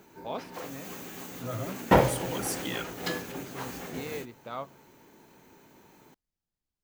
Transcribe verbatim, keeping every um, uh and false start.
Hosky, né? Aham, uhum. Eu sou rosqueiro. Eu sou rosqueiro e tal.